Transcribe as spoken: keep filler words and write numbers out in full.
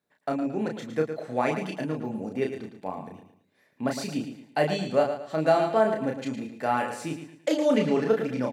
ꯑꯃꯨꯕ ꯃꯆꯨꯗ ꯈ꯭ꯋꯥꯏꯗꯒꯤ ꯑꯅꯧꯕ ꯃꯣꯗꯦꯜ ꯑꯗꯨ ꯄꯥꯝꯕꯅꯤ꯫ ꯃꯁꯤꯒꯤ ꯑꯔꯤꯕ ꯍꯪꯒꯥꯝꯄꯥꯜ ꯃꯆꯨꯒꯤ ꯀꯥꯔ ꯑꯁꯤ ꯑꯩꯉꯣꯟꯗ ꯌꯣꯜꯂꯤꯕ ꯀꯔꯤꯒꯤꯅꯣ?